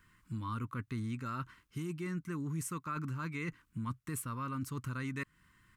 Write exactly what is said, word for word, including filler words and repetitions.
ಮಾರುಕಟ್ಟೆ ಈಗ ಹೇಗೆ ಅಂತಲೇ ಊಹಿಸೋಕ್ಕಾಗದ ಹಾಗೆ ಮತ್ತೆ ಸವಾಲು ಅನ್ಸೋ ಥರ ಇದೆ.